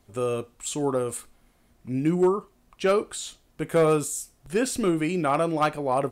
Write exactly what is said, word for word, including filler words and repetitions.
the sort of newer jokes, because this movie, not unlike a lot of